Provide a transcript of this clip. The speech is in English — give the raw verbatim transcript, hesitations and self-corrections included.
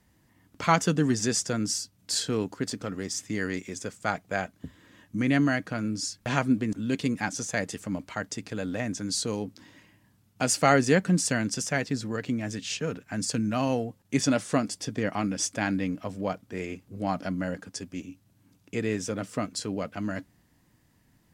Part of the resistance to critical race theory is the fact that many Americans haven't been looking at society from a particular lens. And so as far as they're concerned, society is working as it should. And so now it's an affront to their understanding of what they want America to be. It is an affront to what America